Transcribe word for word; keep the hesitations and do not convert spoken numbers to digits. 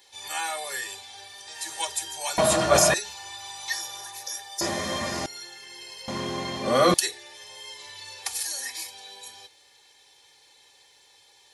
Ah oui. Tu crois que tu pourras nous surpasser? Ok.